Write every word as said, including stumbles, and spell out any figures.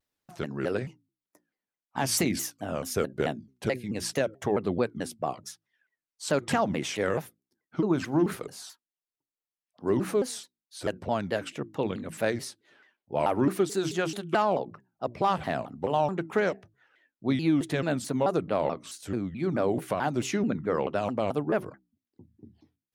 Really? I see, uh, said Ben, taking a step toward the witness box. So tell me, Sheriff, who is Rufus? Rufus? Said Poindexter, pulling a face. Why, Rufus is just a dog, a plot hound, belonged to Crip. We used him and some other dogs to, you know, find the Schumann girl down by the river.